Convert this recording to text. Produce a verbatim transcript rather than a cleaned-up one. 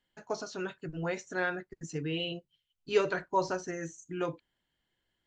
cosas son las que muestran, las que se ven, y otras cosas es lo